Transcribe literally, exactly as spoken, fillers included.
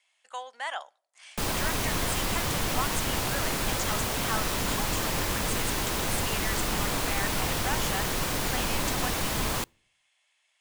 the gold medal. Director Lizzie Kempton walks me through it and tells me how the cultural differences between skaters in North America and Russia played into what we